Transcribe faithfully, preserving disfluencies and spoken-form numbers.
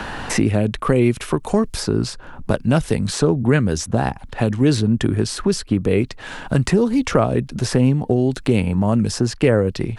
He had craved for corpses, but nothing so grim as that had risen to his whiskey bait until he tried the same old game on Missus Garrity.